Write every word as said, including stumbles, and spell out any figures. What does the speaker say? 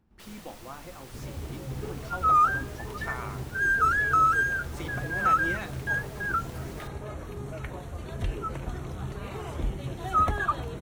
พี่บอกว่าให้เอาสีที่มันเข้ากับอารมณ์ของชาสีไปขนาดนี้